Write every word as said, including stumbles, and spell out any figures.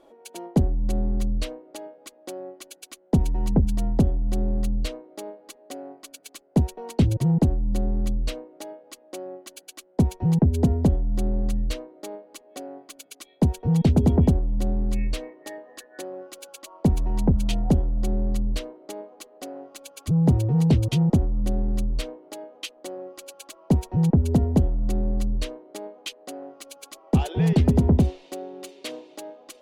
Ale.